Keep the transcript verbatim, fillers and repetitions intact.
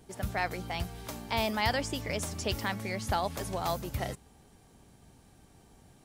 use them for everything. And my other secret is to take time for yourself as well, because